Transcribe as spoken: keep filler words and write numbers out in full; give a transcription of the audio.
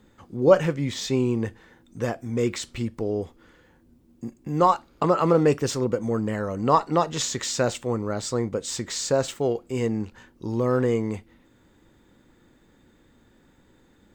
What have you seen that makes people not, I'm, I'm going to make this a little bit more narrow, not not just successful in wrestling, but successful in learning